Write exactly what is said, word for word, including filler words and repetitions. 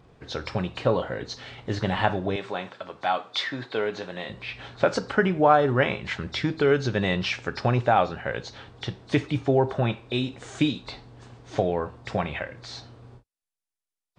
or twenty kilohertz is going to have a wavelength of about two thirds of an inch. So that's a pretty wide range, from two thirds of an inch for twenty thousand hertz to fifty-four point eight feet for twenty hertz.